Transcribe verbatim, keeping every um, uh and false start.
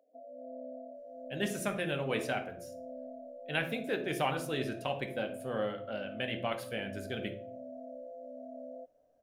And this is something that always happens. And I think that this honestly is a topic that for uh, many Bucks fans is going to be